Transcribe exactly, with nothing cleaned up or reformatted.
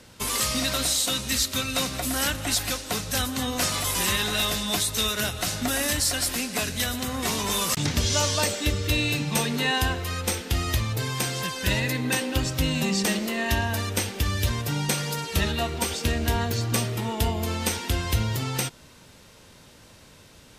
Είναι τόσο δύσκολο να έρθεις πιο κοντά μου. Έλα όμως τώρα μέσα στην καρδιά μου. Βαβάκι τη γωνιά, σε περιμένω στις εννιά. Θέλω απόψε να στο πω.